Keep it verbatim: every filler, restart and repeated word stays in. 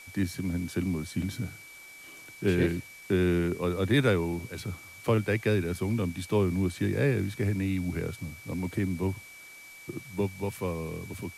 Det er simpelthen selvmodsigelse. Øh, øh, og, og det er der jo, altså, folk, der ikke gad i deres ungdom, de står jo nu og siger, ja, ja, vi skal have en E U her og sådan noget. Nå, okay, men hvor, hvor, hvorfor, hvorfor